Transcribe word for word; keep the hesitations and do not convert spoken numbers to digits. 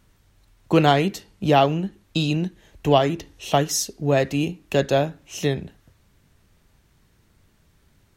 Gwnaed, iawn, un, dwaed, llais, wedi, gyda, llyn.